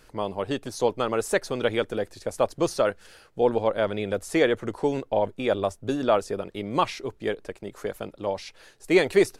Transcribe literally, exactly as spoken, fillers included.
Man har hittills sålt närmare sexhundra helt elektriska stadsbussar. Volvo har även inlett serieproduktion av ellastbilar sedan i mars, uppger teknikchefen Lars Stenqvist.